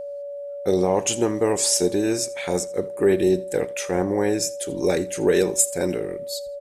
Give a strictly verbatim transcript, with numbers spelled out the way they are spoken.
A large number of cities has upgraded their tramways to light rail standards.